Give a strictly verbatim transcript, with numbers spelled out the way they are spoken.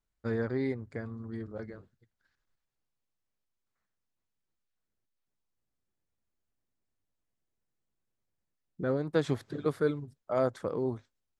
طيارين كان بيبقى جامد. لو انت شفت له فيلم اه تفقول.